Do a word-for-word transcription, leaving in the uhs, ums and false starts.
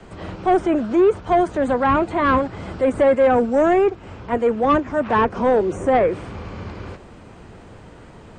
posting these posters around town. They say they are worried and they want her back home safe.